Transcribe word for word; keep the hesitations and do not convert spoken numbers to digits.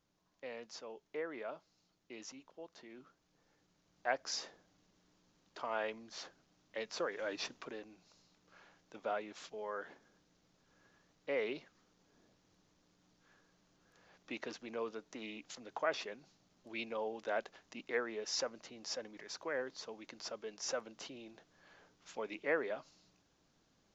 And so area is equal to x times, and sorry, I should put in the value for A, because we know that the, from the question, we know that the area is seventeen centimeters squared, so we can sub in seventeen for the area.